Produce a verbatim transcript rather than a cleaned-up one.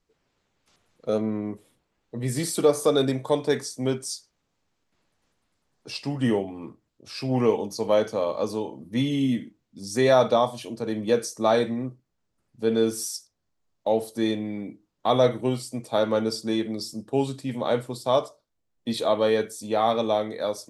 Ähm, wie siehst du das dann in dem Kontext mit Studium, Schule und so weiter? Also wie sehr darf ich unter dem Jetzt leiden, wenn es auf den allergrößten Teil meines Lebens einen positiven Einfluss hat, ich aber jetzt jahrelang erstmal